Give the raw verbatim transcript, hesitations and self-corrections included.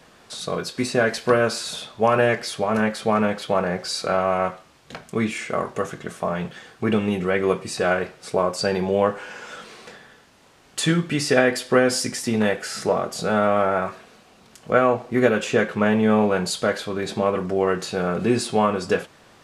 So it's P C I Express one X, one X, one X, one X, uh, which are perfectly fine. We don't need regular P C I slots anymore. Two P C I Express sixteen X slots. Uh, well, you gotta check manual and specs for this motherboard. Uh, this one is definitely